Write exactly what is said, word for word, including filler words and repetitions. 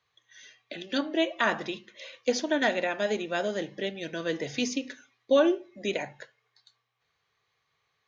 El nombre Adric es un anagrama derivado del premio Nobel de Física Paul Dirac.